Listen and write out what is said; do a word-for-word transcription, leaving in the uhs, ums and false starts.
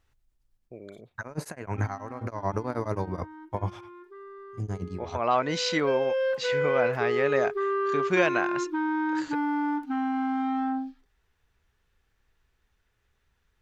โอ้โฮแล้วก็ใส่รองเท้า outdoor ด้วยวาโลแบบโอ้ยังไงดีโอ้ขวะองเรานี่ชิลชิลกว่าไทยเยอะเลยอะคือเพื่อนอะส